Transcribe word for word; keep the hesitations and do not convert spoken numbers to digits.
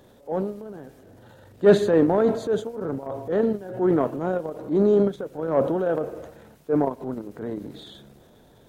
on mõned, kes ei maitse surma, enne kui nad näevad inimese poja tulevat tema kuningriigis.